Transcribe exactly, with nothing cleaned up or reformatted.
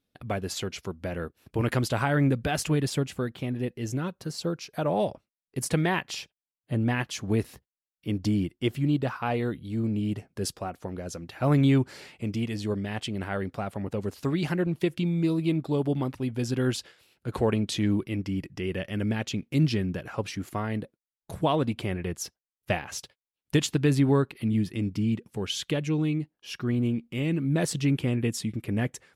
by the search for better. But when it comes to hiring, the best way to search for a candidate is not to search at all. It's to match and match with Indeed. If you need to hire, you need this platform, guys. I'm telling you, Indeed is your matching and hiring platform with over three hundred fifty million global monthly visitors, according to Indeed data, and a matching engine that helps you find quality candidates fast. Ditch the busy work and use Indeed for scheduling, screening, and messaging candidates so you can connect